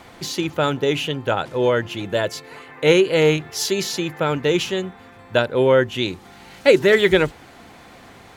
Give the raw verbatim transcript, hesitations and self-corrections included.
A A C foundation dot org. That's A A C C foundation dot org. Hey, there you're going to